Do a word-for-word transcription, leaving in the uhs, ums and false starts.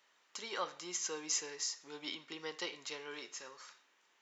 Three of these services will be implemented in January itself